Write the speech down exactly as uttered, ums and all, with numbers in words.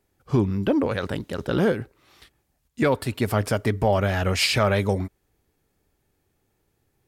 hunden då helt enkelt, eller hur? Jag tycker faktiskt att det bara är att köra igång.